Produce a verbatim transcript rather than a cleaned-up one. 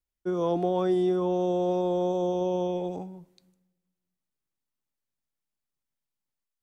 思いを